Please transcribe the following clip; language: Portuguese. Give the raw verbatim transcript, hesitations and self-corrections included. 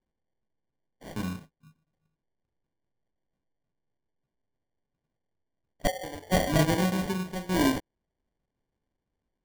Mas eu não consigo fazer isso.